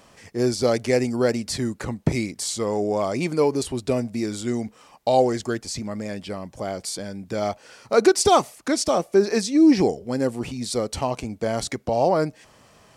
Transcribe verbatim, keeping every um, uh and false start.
is uh, getting ready to compete. So uh, even though this was done via Zoom, always great to see my man John Platz, and uh, uh, good stuff, good stuff as, as usual whenever he's uh, talking basketball. And